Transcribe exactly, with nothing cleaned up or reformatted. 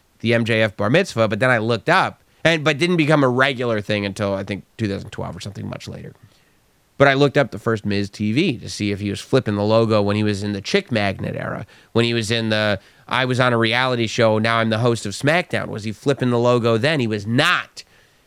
the M J F bar mitzvah, but then I looked up, and but didn't become a regular thing until, I think, two thousand twelve or something much later. But I looked up the first Miz T V to see if he was flipping the logo when he was in the Chick Magnet era, when he was in the, I was on a reality show, now I'm the host of SmackDown. Was he flipping the logo then? He was not.